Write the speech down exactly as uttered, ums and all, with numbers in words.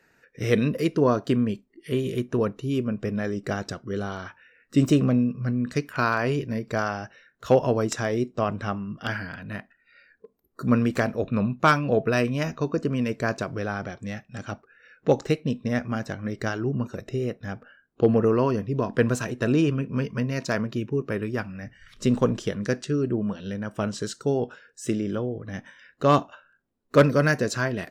เห็นไอ้ตัวกิมมิคไอ้ไอ้ตัวที่มันเป็นนาฬิกาจับเวลาจริงๆมันมันคล้ายๆนาฬิกาเขาเอาไว้ใช้ตอนทำอาหารนะมันมีการอบขนมปังอบอะไรเงี้ยเขาก็จะมีนาฬิกาจับเวลาแบบนี้นะครับพวกเทคนิคเนี้ยมาจากนาฬิกาลูกมะเขือเทศนะครับโพโมโดโรอย่างที่บอกเป็นภาษาอิตาลีไม่ไม่ไม่แน่ใจเมื่อกี้พูดไปหรือยังนะจริงคนเขียนก็ชื่อดูเหมือนเลยนะฟรานซิสโกซิลิโลนะก็ก็ก็น่าจะใช่แหละ